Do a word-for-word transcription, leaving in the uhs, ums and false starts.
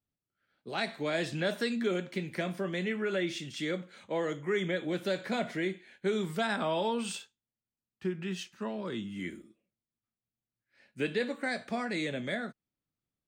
Likewise, nothing good can come from any relationship or agreement with a country who vows to destroy you. The Democrat Party in America